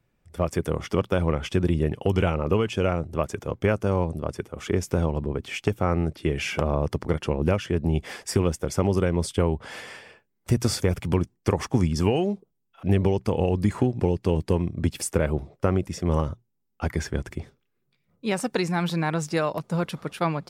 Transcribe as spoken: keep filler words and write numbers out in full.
dvadsiateho štvrtého na Štedrý deň od rána do večera, dvadsiateho piateho, dvadsiateho šiesteho lebo veď Štefán, tiež to pokračovalo ďalšie dni, Silvester samozrejmosťou. Tieto sviatky boli trošku výzvou, nebolo to o oddychu, bolo to o tom byť v strehu. Tami, ty si mala aké sviatky? Ja sa priznám, že na rozdiel od toho, čo počúvam od